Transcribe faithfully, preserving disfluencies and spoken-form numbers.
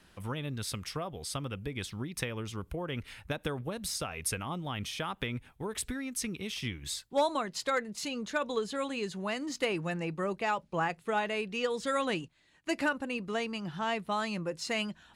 have ran into some trouble. Some of the biggest retailers reporting that their websites and online shopping were experiencing issues. Walmart started seeing trouble as early as Wednesday when they broke out Black Friday deals early. The company blaming high volume but saying